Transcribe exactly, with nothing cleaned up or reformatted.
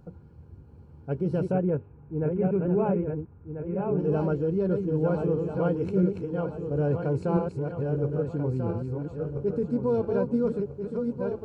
aquellas áreas, en aquellos lugares donde la mayoría de los uruguayos va a elegir para descansar en los próximos días. Este tipo de operativos